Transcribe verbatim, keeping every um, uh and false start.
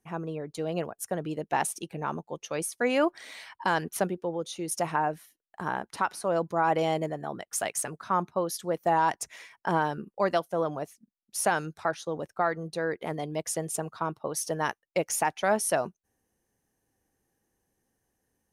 how many you're doing and what's going to be the best economical choice for you. Um, some people will choose to have uh, topsoil brought in, and then they'll mix like some compost with that, um, or they'll fill them with some partial with garden dirt and then mix in some compost and that, et cetera. So